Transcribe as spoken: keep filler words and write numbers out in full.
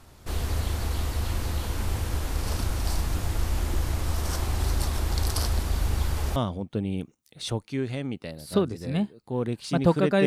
まあ本当に初級編みたいな感じで、そうですね、こう歴史に触れて、まあ、取っかか